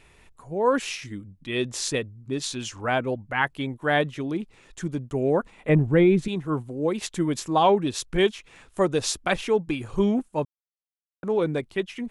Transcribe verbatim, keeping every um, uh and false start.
"Course you did," said Missus Rattle, backing gradually to the door and raising her voice to its loudest pitch for the special behoof of Rattle in the kitchen.